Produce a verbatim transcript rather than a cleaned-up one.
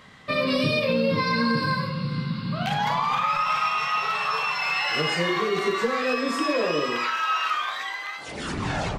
Let's introduce Tatjana Lucille.